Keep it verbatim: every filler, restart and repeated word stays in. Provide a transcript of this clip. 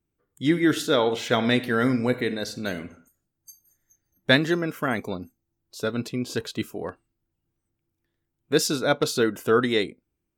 You yourselves shall make your own wickedness known. Benjamin Franklin, seventeen sixty-four. This is episode thirty-eight.